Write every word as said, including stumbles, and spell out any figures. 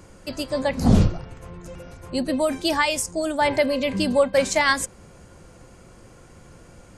समिति का गठन होगा। यूपी बोर्ड की हाई स्कूल व इंटरमीडिएट की बोर्ड परीक्षाएं